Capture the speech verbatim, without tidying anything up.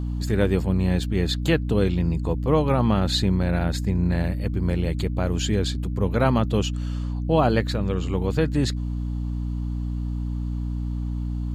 στη ραδιοφωνία ες μπι ες και το ελληνικό πρόγραμμα. Σήμερα στην επιμέλεια και παρουσίαση του προγράμματος ο Αλέξανδρος Λογοθέτης.